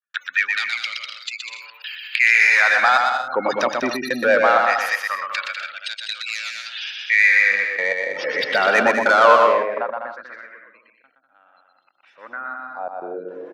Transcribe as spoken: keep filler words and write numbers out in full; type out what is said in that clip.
de una moto chico que además, como estamos diciendo, además, excepto los terraplanistas que lo niegan, eh, eh, está demostrado que la sensibilidad política a zonas, al